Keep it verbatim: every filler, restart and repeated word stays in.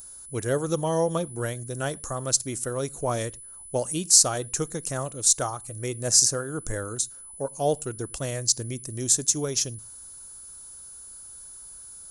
Whatever the morrow might bring, the night promised to be fairly quiet, while each side took account of stock and made necessary repairs, or altered their plans to meet the new situation.